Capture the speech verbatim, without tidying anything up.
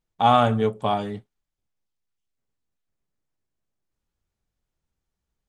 Ai, meu pai.